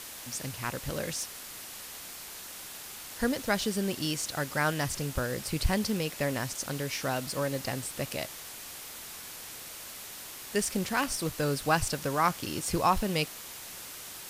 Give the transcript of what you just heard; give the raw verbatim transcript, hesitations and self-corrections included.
and caterpillars. Hermit thrushes in the east are ground-nesting birds who tend to make their nests under shrubs or in a dense thicket. This contrasts with those west of the Rockies, who often make